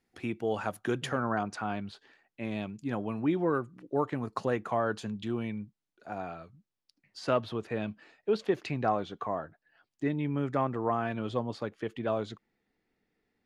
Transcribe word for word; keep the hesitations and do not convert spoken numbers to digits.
people, have good turnaround times. And, you know, when we were working with Clay cards and doing uh, subs with him, it was fifteen dollars a card. Then you moved on to Ryan. It was almost like fifty dollars a